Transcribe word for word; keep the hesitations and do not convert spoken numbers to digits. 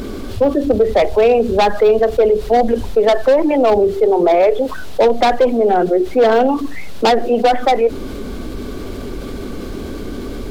Cursos subsequentes atende aquele público que já terminou o ensino médio ou está terminando esse ano, mas e gostaria